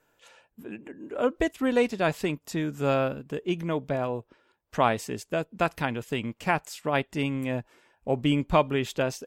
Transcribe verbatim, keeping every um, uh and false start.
A bit related, I think, to the, the Ig Nobel prizes, that, that kind of thing. Cats writing uh, or being published as